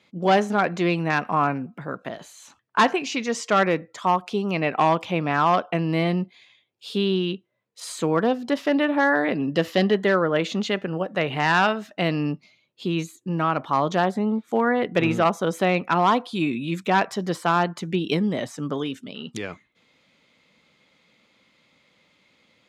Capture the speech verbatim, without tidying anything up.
was not doing that on purpose. I think she just started talking and it all came out. And then he sort of defended her and defended their relationship and what they have. And he's not apologizing for it, but mm-hmm. he's also saying, I like you. You've got to decide to be in this and believe me. Yeah.